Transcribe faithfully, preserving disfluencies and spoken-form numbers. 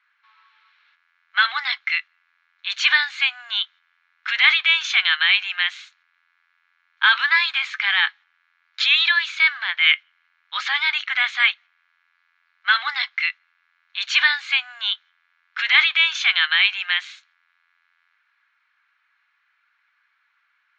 まもなくいちばん線に下り電車が参ります。危ないですから黄色い線までお下がりください。まもなくいちばん線に下り電車が参ります。